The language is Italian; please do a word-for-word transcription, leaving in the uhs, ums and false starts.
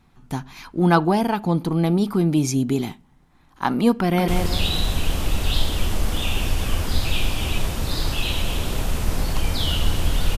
una guerra contro un nemico invisibile. A mio parere...